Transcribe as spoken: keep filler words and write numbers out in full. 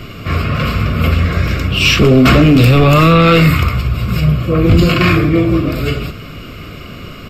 Show बंद है भाई।